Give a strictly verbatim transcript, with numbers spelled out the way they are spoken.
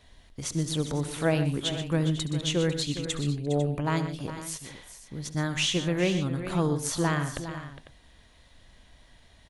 This miserable frame, which had grown to maturity between warm blankets, was now shivering on a cold slab.